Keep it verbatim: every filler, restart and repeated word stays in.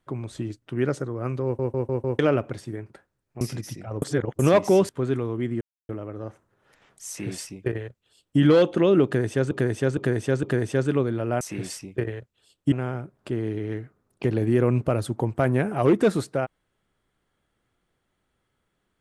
como si estuviera saludando a la presidenta. Muy sí, criticado. Sí. Cero. Nueva sí, cosa sí. Después de lo de Ovidio, la verdad. Sí, este, sí. Y lo otro, lo que decías, lo que decías, lo que decías, lo que decías de lo de la lana, sí, este, sí. Y una que, que le dieron para su compañía. Ahorita eso está